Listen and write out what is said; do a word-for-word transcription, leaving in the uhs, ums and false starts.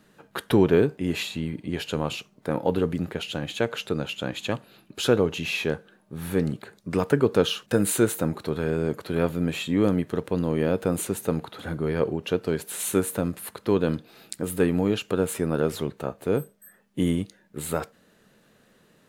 który, jeśli jeszcze masz tę odrobinkę szczęścia, krztynę szczęścia, przerodzi się w wynik. Dlatego też ten system, który, który ja wymyśliłem i proponuję, ten system, którego ja uczę, to jest system, w którym zdejmujesz presję na rezultaty i za